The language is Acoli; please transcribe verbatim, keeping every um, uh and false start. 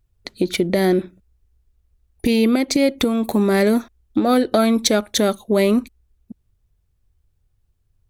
icudan. Pii ma tye tung kumalo mol ony cokcok weng